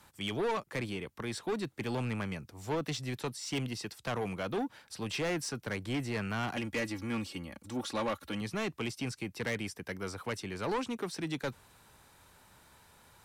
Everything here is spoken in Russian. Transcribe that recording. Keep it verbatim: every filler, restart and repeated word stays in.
В его карьере происходит переломный момент. В тысяча девятьсот семьдесят втором году случается трагедия на Олимпиаде в Мюнхене. В двух словах, кто не знает, палестинские террористы тогда захватили заложников, среди которых